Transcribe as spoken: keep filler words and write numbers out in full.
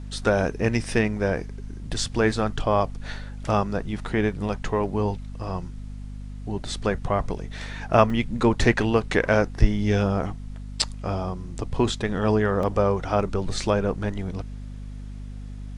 so that anything that displays on top um, that you've created in Electora will um, will display properly. Um, you can go take a look at the uh, um, the posting earlier about how to build a slide out menu in